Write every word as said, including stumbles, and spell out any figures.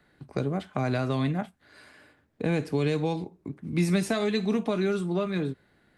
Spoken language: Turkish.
var. Hala da oynar. Evet, voleybol biz mesela öyle grup arıyoruz, bulamıyoruz.